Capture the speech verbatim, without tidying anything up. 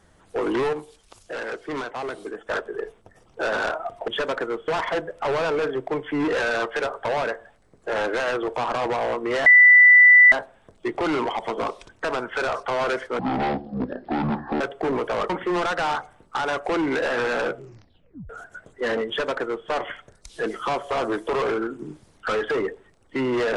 واليوم آه فيما يتعلق بالاستعدادات آه شبكه الصاحب، اولا لازم يكون في آه فرق طوارئ آه غاز وكهرباء ومياه في كل المحافظات، ثمان فرق طوارئ تكون متواجده. في مراجعه على كل آه يعني شبكه الصرف الخاصه بالطرق الرئيسيه في